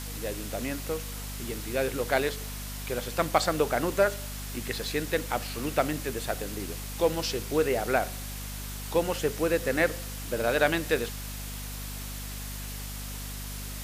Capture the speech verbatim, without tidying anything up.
de ayuntamientos y entidades locales que las están pasando canutas y que se sienten absolutamente desatendidos. ¿Cómo se puede hablar? ¿Cómo se puede tener verdaderamente...